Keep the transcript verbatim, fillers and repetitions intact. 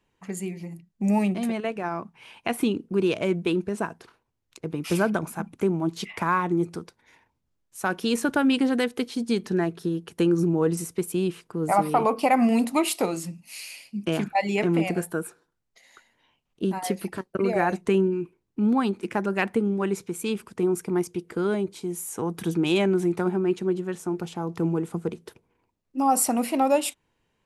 inclusive. É Muito. meio legal. É assim, guria, é bem pesado. É bem pesadão, sabe? Tem um monte de carne e tudo. Só que isso a tua amiga já deve ter te dito, né? Que, que tem os molhos específicos Ela e... falou que era muito gostoso, que É, valia a é muito pena. gostoso. E, Ah, eu tipo, fico cada lugar curiosa. tem muito... E cada lugar tem um molho específico. Tem uns que é mais picantes, outros menos. Então, realmente é uma diversão tu achar o teu molho favorito. Nossa, no final das